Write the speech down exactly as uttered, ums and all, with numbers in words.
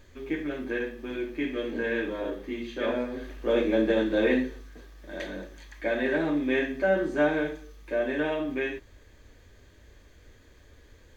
Kaneran mentan zak, kaneran bet.